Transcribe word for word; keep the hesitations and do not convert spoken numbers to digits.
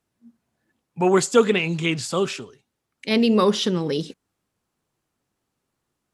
But we're still going to engage socially. And emotionally.